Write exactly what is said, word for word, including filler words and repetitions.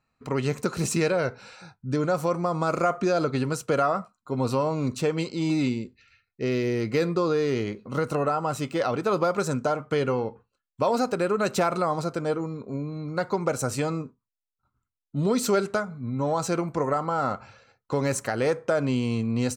proyecto creciera de una forma más rápida de lo que yo me esperaba, como son Chemi y eh, Gendo de Retrograma, así que ahorita los voy a presentar, pero vamos a tener una charla, vamos a tener un, una conversación muy suelta, no va a ser un programa con escaleta ni, ni